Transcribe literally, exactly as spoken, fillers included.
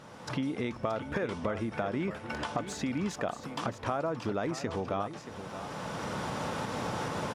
की एक बार फिर बढ़ी तारीख। अब सीरीज का अठारह जुलाई से होगा